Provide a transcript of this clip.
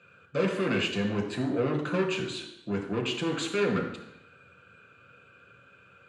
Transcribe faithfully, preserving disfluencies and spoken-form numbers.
They furnished him with two old coaches with which to experiment.